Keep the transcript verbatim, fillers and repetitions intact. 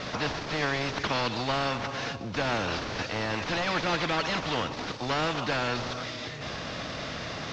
this series called Love Does. And today we're talking about influence. Love does